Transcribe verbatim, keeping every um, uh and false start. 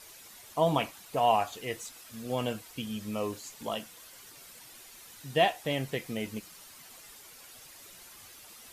Oh my gosh, it's one of the most, like... That fanfic made me...